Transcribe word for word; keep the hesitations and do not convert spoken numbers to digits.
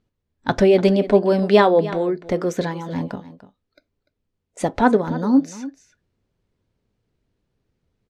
a to jedynie pogłębiało ból tego zranionego. Zapadła noc